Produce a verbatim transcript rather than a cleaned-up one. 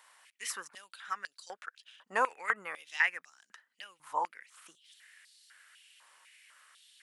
This was no common culprit, no ordinary vagabond, no vulgar thief.